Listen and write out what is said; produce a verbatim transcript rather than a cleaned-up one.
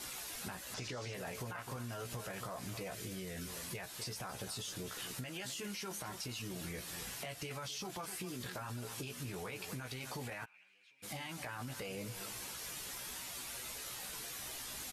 Nej, det gjorde vi heller ikke. Hun var kun med på balkonen der i, øh, ja, til start og til slut. Men jeg synes jo faktisk, Julie, at det var super fint rammet ind jo, ikke? Når det kunne være er en gammel dame,